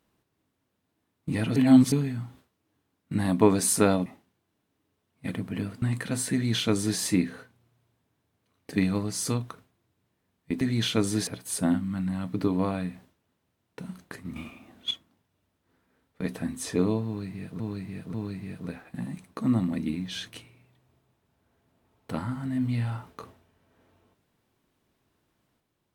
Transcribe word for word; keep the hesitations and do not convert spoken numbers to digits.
Я розгляную небо веселе. Я люблю найкрасивіша з усіх. Твій голосок відвіша з серцем мене обдуває. Так ніжно. Витанцьовує, лує, лує легенько на моїй шкірі. Тане м'яко.